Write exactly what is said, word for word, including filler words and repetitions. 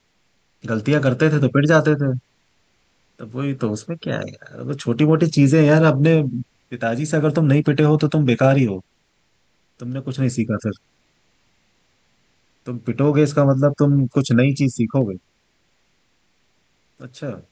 गलतियां करते थे तो पिट जाते थे। तो वही तो, उसमें क्या है यार, वो छोटी मोटी चीजें यार। अपने पिताजी से अगर तुम नहीं पिटे हो तो तुम बेकार ही हो, तुमने कुछ नहीं सीखा फिर। तुम पिटोगे इसका मतलब तुम कुछ नई चीज सीखोगे। अच्छा।